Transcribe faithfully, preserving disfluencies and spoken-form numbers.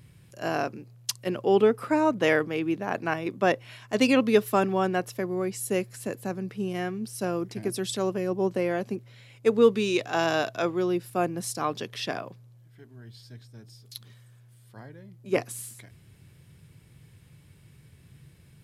um, an older crowd there maybe that night. But I think it'll be a fun one. That's February sixth at seven p.m. So okay. tickets are still available there. I think it will be a, a really fun, nostalgic show. February sixth, that's Friday? Yes. Okay.